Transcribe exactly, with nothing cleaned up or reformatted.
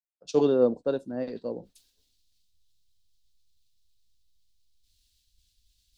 شغل مختلف نهائي طبعا.